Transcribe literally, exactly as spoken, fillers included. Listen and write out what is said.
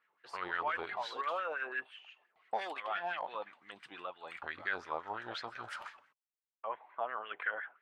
Oh, you're on the boost. Holy cow. People are meant to be leveling. Are you guys leveling or something? Oh, I don't really care.